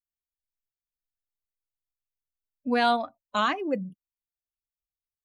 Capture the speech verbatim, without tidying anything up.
Well, I would